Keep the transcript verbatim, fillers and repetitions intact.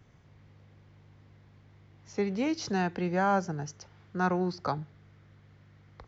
сердечная привязанность на русском